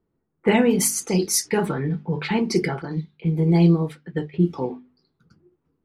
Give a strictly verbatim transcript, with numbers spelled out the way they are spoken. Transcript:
Various states govern or claim to govern in the name of "the people".